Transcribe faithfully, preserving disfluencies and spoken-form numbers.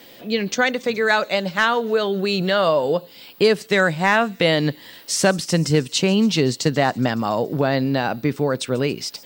You know, trying to figure out, and how will we know if there have been substantive changes to that memo when uh, before it's released?